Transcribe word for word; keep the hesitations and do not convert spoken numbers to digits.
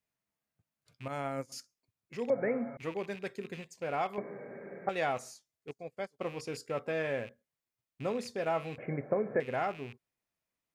Mas jogou bem, jogou dentro daquilo que a gente esperava. Aliás, eu confesso pra vocês que eu até não esperava um time tão integrado.